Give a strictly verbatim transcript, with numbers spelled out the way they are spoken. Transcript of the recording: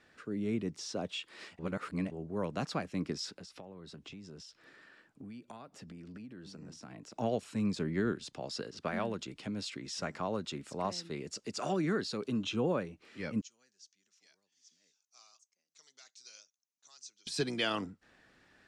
created such an incredible world. That's why I think as, as followers of Jesus, we ought to be leaders in the science. All things are yours, Paul says. Biology, chemistry, psychology, That's philosophy. Good. It's it's all yours. So enjoy, yep. enjoy this beautiful yeah. world he's made. Uh, coming back to the concept of sitting down